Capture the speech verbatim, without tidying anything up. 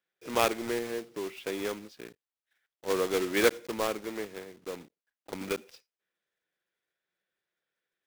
मार्ग में है तो संयम से, और अगर विरक्त मार्ग में है एकदम अमृत